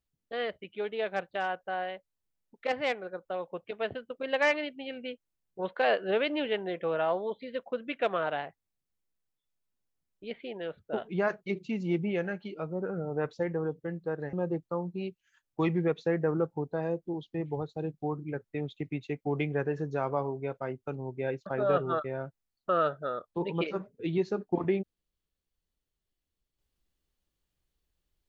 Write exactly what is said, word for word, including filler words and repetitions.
Security का खर्चा आता है, वो कैसे हैंडल करता होगा? खुद के पैसे तो कोई लगाएगा नहीं इतनी जल्दी। उसका रेवेन्यू जनरेट हो रहा है, वो उसी से खुद भी कमा रहा है। ये सीन है उसका। तो यार एक चीज ये भी है ना कि अगर वेबसाइट डेवलपमेंट कर रहे हैं, मैं देखता हूँ कि कोई भी वेबसाइट डेवलप होता है तो उसपे बहुत सारे कोड लगते हैं, उसके पीछे कोडिंग रहता है, जैसे जावा हो गया, पाइथन हो गया, हाँ स्पाइडर हो हाँ गया। हाँ हाँ, तो देखिए। मतलब ये सब कोडिंग